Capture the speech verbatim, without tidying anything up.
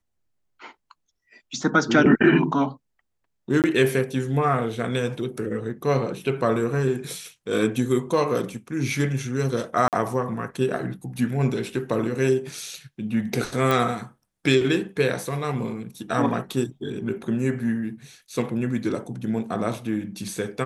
Je ne sais pas si tu as d'autres records. Oui, oui, effectivement, j'en ai d'autres records. Je te parlerai euh, du record du plus jeune joueur à avoir marqué à une Coupe du Monde. Je te parlerai du grand Pelé, paix à son âme, qui a Ouais. marqué euh, le premier but, son premier but de la Coupe du Monde à l'âge de dix-sept ans.